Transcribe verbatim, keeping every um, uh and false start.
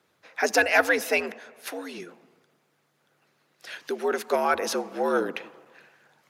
has done everything for you. The Word of God is a word